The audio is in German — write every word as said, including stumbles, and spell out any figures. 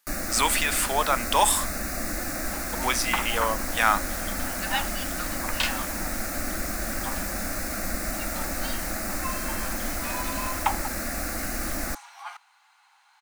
so viel vor dann doch, obwohl sie eher, ja...